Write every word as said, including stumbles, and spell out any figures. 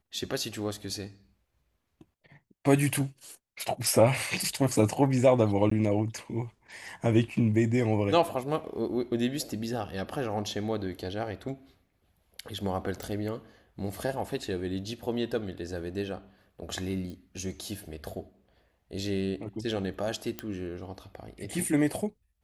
Je sais pas si tu vois ce que c'est. Pas du tout. Je trouve ça, je trouve ça trop bizarre d'avoir lu Naruto avec une B D en vrai. Non, franchement, au, au- au début c'était bizarre. Et après, je rentre chez moi de Cajar et tout. Et je me rappelle très bien, mon frère, en fait, il avait les dix premiers tomes, il les avait déjà. Donc je les lis, je kiffe, mais trop. Et j'ai, tu sais, Ok. j'en ai pas acheté et tout, je, je rentre à Paris Tu et tout. kiffes le métro?